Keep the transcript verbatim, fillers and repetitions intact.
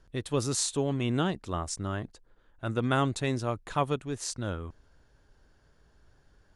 It was a stormy night last night, and the mountains are covered with snow.